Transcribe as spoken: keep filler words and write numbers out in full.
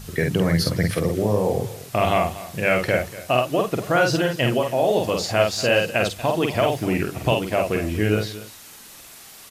doing something for the world. Uh-huh. Yeah, okay. Uh, what the president and what all of us have said as public health leaders, public health leaders, you hear this?